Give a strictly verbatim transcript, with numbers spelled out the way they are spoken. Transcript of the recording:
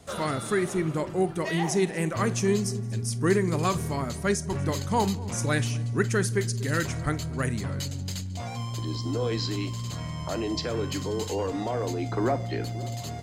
via free f m dot org dot n z and iTunes, and spreading the love via facebook dot com slash retrospect garage punk radio. It is noisy, unintelligible, or morally corruptive.